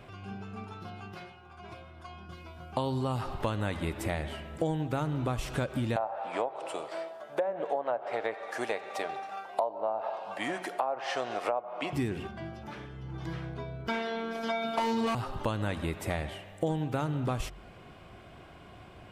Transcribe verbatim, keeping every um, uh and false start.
Allah bana yeter. Ondan başka ilah yoktur. Ben ona tevekkül ettim. Allah büyük arşın Rabbidir. Allah bana yeter. Ondan başka